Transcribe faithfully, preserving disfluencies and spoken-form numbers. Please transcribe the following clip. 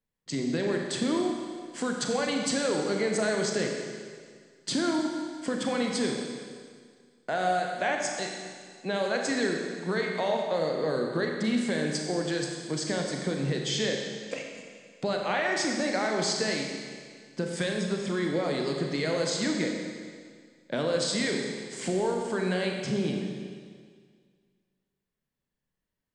team. They were two for twenty-two against Iowa State. Two for twenty-two. Uh, that's it. Now that's either great off, uh, or great defense or just Wisconsin couldn't hit shit. But I actually think Iowa State defends the three well. You look at the L S U game. L S U, four for nineteen.